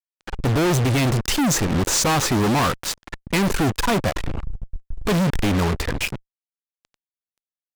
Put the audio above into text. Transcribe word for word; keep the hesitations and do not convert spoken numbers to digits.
The boys began to tease him with saucy remarks and threw type at him, but he paid no attention.